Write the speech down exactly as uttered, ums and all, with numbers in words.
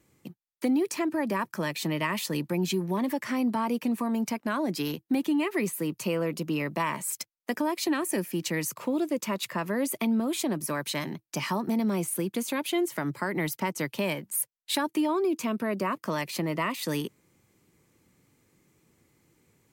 The new Tempur-Adapt collection at Ashley brings you one-of-a-kind body-conforming technology, making every sleep tailored to be your best. The collection also features cool-to-the-touch covers and motion absorption to help minimize sleep disruptions from partners, pets, or kids. Shop the all-new Tempur-Adapt collection at Ashley